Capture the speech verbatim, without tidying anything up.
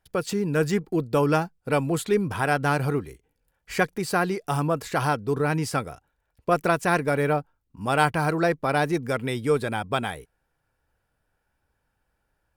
पछि नजिब उद दौला र मुस्लिम भारादारहरूले शक्तिशाली अहमद शाह दुर्रानीसँग पत्राचार गरेर मराठाहरूलाई पराजित गर्ने योजना बनाए।